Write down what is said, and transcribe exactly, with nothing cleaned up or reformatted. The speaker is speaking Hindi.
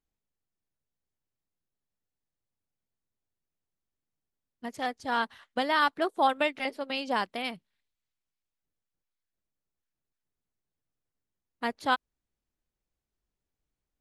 अच्छा अच्छा, मतलब आप लोग फॉर्मल ड्रेसों में ही जाते हैं। अच्छा।